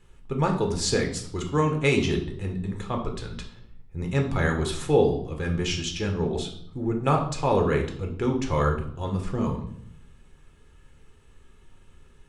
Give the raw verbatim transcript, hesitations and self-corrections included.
But Michael the Sixth was grown aged and incompetent, and the empire was full of ambitious generals who would not tolerate a dotard on the throne.